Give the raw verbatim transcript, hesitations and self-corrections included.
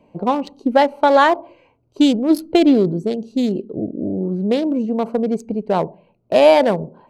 Lagrange, que vai falar que nos períodos em que os membros de uma família espiritual eram